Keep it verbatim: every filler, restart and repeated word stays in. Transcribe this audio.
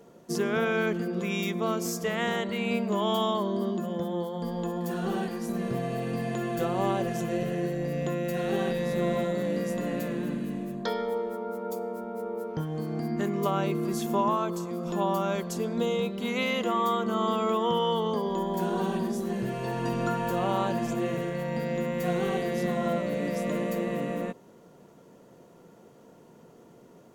And leave us standing all alone. God is there. God is there. God is always there. And life is far too hard to make it on our own. God is there. God is there. God is always there.